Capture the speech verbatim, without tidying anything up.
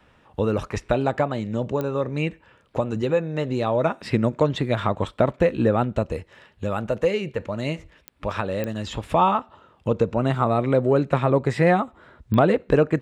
o de los que está en la cama y no puede dormir, cuando lleves media hora, si no consigues acostarte, levántate. Levántate y te pones pues, a leer en el sofá o te pones a darle vueltas a lo que sea, ¿vale? Pero que